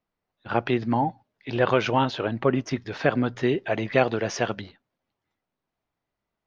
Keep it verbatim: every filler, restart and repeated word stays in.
Rapidement, il les rejoint sur une politique de fermeté à l'égard de la Serbie.